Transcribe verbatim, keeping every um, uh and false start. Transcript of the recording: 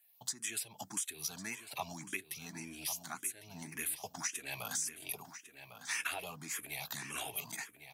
Pocit, že jsem opustil zemi a můj byt je nyní ztracen někde v opuštěném vesmíru. Hádal bych v nějaké mlhovině.